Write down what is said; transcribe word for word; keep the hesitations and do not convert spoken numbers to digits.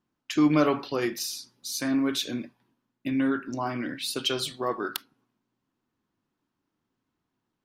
Two metal plates sandwich an inert liner, such as rubber.